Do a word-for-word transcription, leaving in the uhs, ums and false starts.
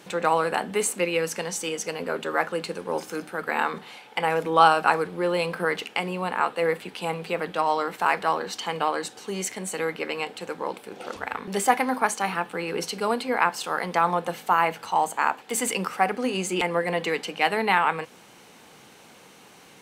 dollar that this video is going to see is going to go directly to the World Food Program. And I would love, I would really encourage anyone out there, if you can, if you have a dollar, five dollars, ten dollars, please consider giving it to the World Food Program. The second request I have for you is to go into your app store and download the Five Calls app. This is incredibly easy, and we're going to do it together now. I'm going to